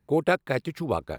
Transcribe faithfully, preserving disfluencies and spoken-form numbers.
کوٹا کَتہِ چھُ واقعا؟